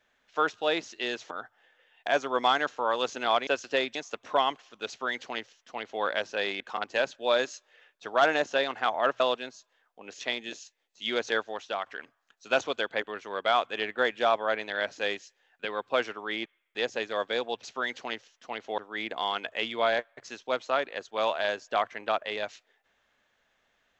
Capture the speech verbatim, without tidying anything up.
First place is for, as a reminder for our listening audience, the prompt for the spring twenty twenty-four essay contest was to write an essay on how artificial intelligence will changes to U S Air Force doctrine. So that's what their papers were about. They did a great job of writing their essays. They were a pleasure to read. The essays are available to spring twenty twenty-four to read on A U I X's website as well as doctrine dot A F